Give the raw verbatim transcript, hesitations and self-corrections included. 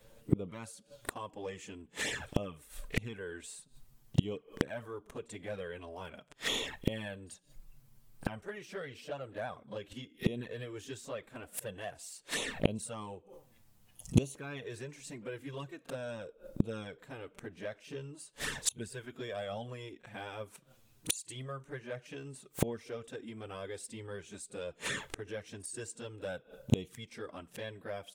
the best compilation of hitters you'll ever put together in a lineup. And I'm pretty sure he shut him down. Like he and, and it was just like kind of finesse. And so this guy is interesting, but if you look at the the kind of projections, specifically, I only have Steamer projections for Shota Imanaga. Steamer is just a projection system that they feature on Fangraphs